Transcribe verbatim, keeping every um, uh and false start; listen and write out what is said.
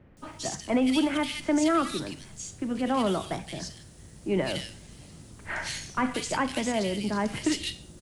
And then you wouldn't have so many arguments. People get on a lot better, you know. I, I said earlier, didn't I?